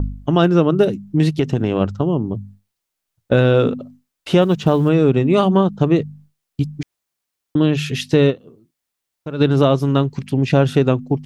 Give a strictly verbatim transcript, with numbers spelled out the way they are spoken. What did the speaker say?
Ama aynı zamanda müzik yeteneği var, tamam mı? Ee, Piyano çalmayı öğreniyor ama tabii gitmiş işte Karadeniz ağzından kurtulmuş, her şeyden kurtulmuş.